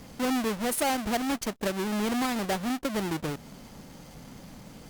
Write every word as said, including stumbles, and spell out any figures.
ಒಂದು ಹೊಸ ಧರ್ಮಛತ್ರವು ನಿರ್ಮಾಣದ ಹಂತದಲ್ಲಿದೆ.